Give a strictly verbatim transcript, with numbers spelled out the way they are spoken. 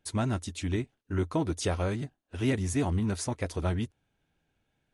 intitulé « Le camp de Tiareuil », réalisé en mille neuf cent quatre-vingt-huit.